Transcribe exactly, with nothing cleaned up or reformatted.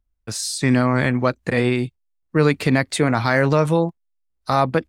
you know, and what they really connect to on a higher level. Uh, but